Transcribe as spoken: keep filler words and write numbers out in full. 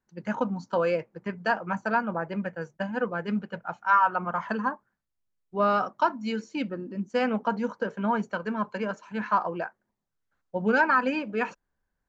بتاخد مستويات، بتبدأ مثلًا وبعدين بتزدهر وبعدين بتبقى في أعلى مراحلها، وقد يصيب الإنسان وقد يخطئ في إن هو يستخدمها بطريقة صحيحة أو لأ، وبناءً عليه بيحصل